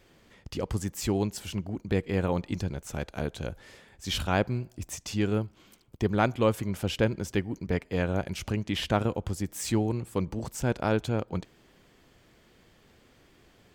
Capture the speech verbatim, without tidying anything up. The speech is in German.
Die Opposition zwischen Gutenberg-Ära und Internetzeitalter. Sie schreiben, ich zitiere, dem landläufigen Verständnis der Gutenberg-Ära entspringt die starre Opposition von Buchzeitalter und